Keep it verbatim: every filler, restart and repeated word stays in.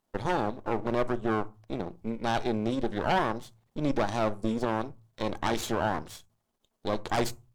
at home, or whenever you're, you know, not in need of your arms, you need to have these on and ice your arms. Like ice